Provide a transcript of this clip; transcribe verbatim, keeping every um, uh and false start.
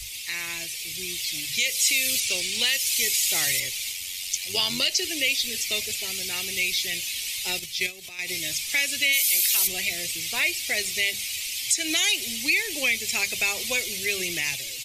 as we can get to. So let's get started. While much of the nation is focused on the nomination of Joe Biden as president and Kamala Harris as vice president, tonight we're going to talk about what really matters.